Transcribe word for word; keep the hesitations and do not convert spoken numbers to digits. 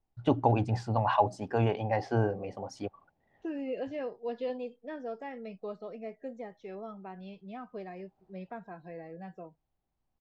就狗已经失踪了好几个月，应该是没什么希望。对，而且我觉得你那时候在美国的时候应该更加绝望吧？你你要回来又没办法回来的那种。